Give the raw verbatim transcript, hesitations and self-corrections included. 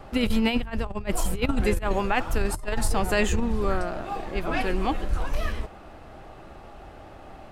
des vinaigres aromatisés ou des aromates seuls, sans ajout euh, éventuellement.